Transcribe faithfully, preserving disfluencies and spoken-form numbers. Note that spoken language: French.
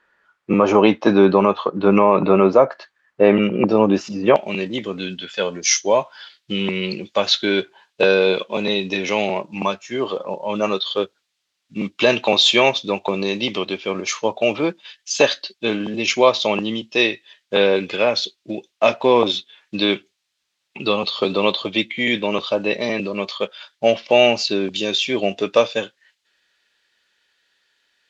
une majorité de, dans, notre, de, nos, de nos actes, et de nos décisions, on est libre de, de faire le choix hum, parce que euh, on est des gens matures, on a notre pleine conscience, donc on est libre de faire le choix qu'on veut. Certes, euh, les choix sont limités euh, grâce ou à cause de dans notre dans notre vécu, dans notre A D N, dans notre enfance. Euh, bien sûr, on peut pas faire